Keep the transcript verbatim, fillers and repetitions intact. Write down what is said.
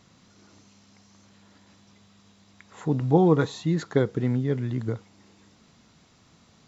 футбол российская премьер лига